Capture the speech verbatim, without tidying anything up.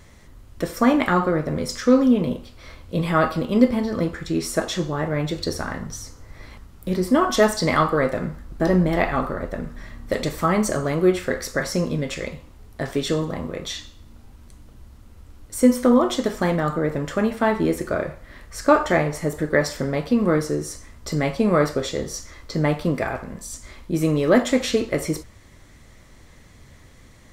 The Flame algorithm is truly unique in how it can independently produce such a wide range of designs. It is not just an algorithm, but a meta-algorithm that defines a language for expressing imagery, a visual language. Since the launch of the Flame algorithm twenty-five years ago, Scott Draves has progressed from making roses to making rose bushes to making gardens, using the electric sheep as his